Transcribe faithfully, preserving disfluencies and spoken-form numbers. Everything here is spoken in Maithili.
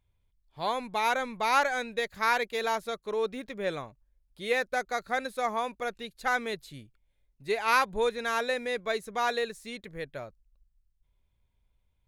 हम बारम्बार अनदेखार केलासँ क्रोधित भेलहुँ किए तँ कखनसँ हम प्रतीक्षामे छी जे आब भोजनालयमे बैसबा लेल सीट भेटत।